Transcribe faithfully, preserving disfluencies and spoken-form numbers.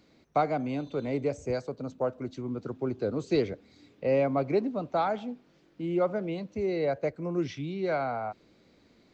pagamento, né, e de acesso ao transporte coletivo metropolitano. Ou seja, é uma grande vantagem e, obviamente, a tecnologia